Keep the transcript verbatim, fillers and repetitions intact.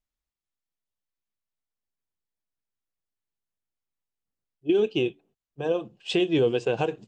Diyor ki merhaba, şey diyor mesela, her